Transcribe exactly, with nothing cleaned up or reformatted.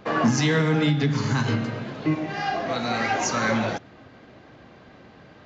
Zero need to clap. But, uh, sorry, I'm